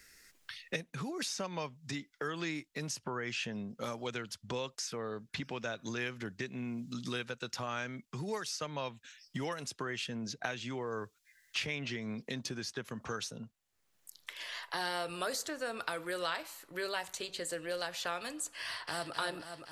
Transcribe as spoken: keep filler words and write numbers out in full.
And who are some of the early inspiration, uh, whether it's books or people that lived or didn't live at the time? Who are some of your inspirations as you were changing into this different person? Uh, most of them are real life, real life teachers and real life shamans. Um, I'm, um,